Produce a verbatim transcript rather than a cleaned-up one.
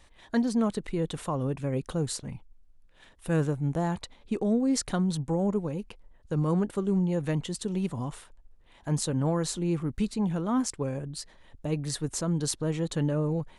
and does not appear to follow it very closely. Further than that, he always comes broad awake the moment Volumnia ventures to leave off, and sonorously repeating her last words, begs with some displeasure to know